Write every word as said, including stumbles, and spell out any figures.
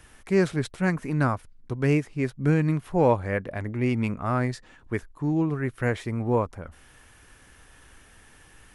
scarcely strength enough to bathe his burning forehead and gleaming eyes with cool, refreshing water.